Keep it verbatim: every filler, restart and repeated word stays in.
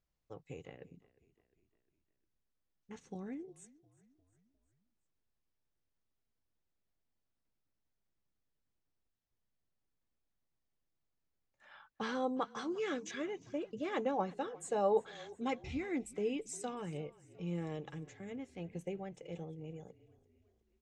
located? At Florence? Um, oh yeah, I'm trying to think. Yeah, no, I thought so. My parents, they saw it, and I'm trying to think because they went to Italy maybe like